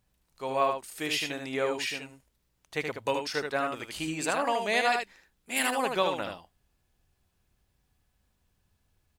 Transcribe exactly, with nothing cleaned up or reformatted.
go out fishing in the ocean, take a boat trip down to the Keys. I don't know, man. I, man, I want to go now.